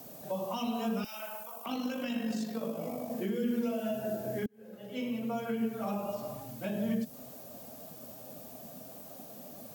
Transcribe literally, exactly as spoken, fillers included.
For alle, for alle mennesker. Du, ingen var utelatt, men du